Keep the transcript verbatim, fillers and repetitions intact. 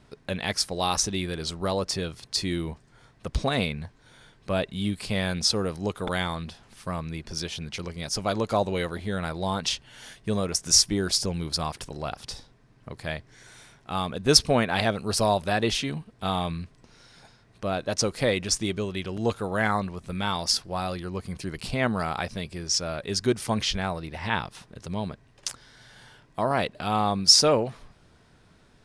an x velocity that is relative to the plane, but you can sort of look around from the position that you're looking at. So if I look all the way over here and I launch, you'll notice the sphere still moves off to the left. Okay. Um, at this point, I haven't resolved that issue, um, but that's okay. Just the ability to look around with the mouse while you're looking through the camera, I think, is uh, is good functionality to have at the moment. All right. Um, so